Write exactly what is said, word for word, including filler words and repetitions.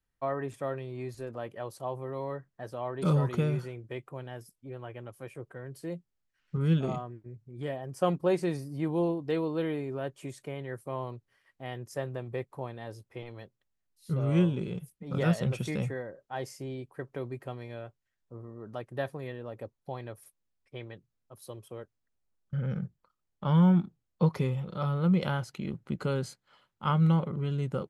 already starting to use it. Like El Salvador has already Oh, started okay. using Bitcoin as even like an official currency. Really? Um, yeah, and some places you will they will literally let you scan your phone and send them Bitcoin as a payment. So Really? Oh, yeah, that's in the interesting. future, I see crypto becoming a, a r- like definitely a, like a point of payment of some sort. Mhm. Um, okay, uh, let me ask you because I'm not really the